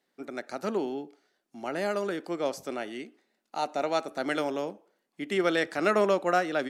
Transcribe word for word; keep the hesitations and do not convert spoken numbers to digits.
ఉంటున్న కథలు మలయాళంలో ఎక్కువగా వస్తున్నాయి. ఆ తర్వాత తమిళంలో, ఇటీవలే కన్నడంలో కూడా ఇలా